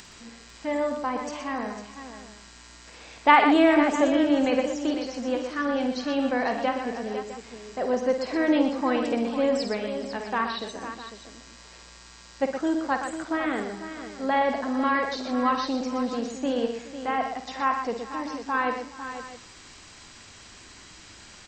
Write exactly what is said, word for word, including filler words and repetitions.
filled by terror. That year, Mussolini made a speech to the Italian Chamber of Deputies that was the turning point in his reign of fascism. The Ku Klux Klan led a march in Washington, D C that attracted forty-five